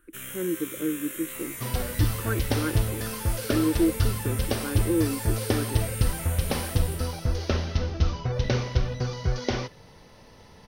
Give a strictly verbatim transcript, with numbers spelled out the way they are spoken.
tons of erudition is quite delightful and will be appreciated by all who study.